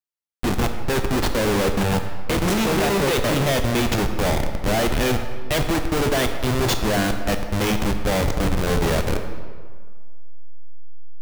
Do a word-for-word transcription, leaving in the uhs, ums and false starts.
Started right now. And we know that he had major fall, right? And every quarterback in this draft had major fall from one or the other.